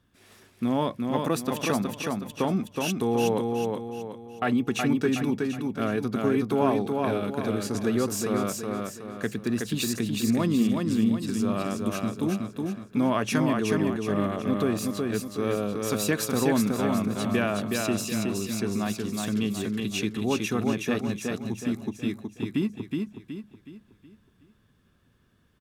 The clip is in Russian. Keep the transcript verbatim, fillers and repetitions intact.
Но, но вопрос-то в чем? В чем? В том, в том, что, что они почему-то они идут. идут. А, это такой а, ритуал, ритуал, который создается капиталистической гегемонией, извините за душноту. душноту. Но о чем но, я о чем говорю? говорю? Ну, то есть, ну, то есть это со всех сторон, со всех сторон на тебя да, все символы, все, все знаки, все, все медиа кричит: вот черная пятница, купи, купи, купи, купи, купи.